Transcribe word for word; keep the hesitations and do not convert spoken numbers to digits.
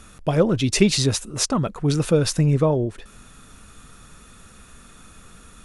Biology teaches us that the stomach was the first thing evolved.